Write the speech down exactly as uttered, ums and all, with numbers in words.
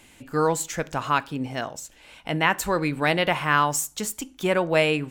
girls' trip to Hocking Hills. And that's where we rented a house just to get away,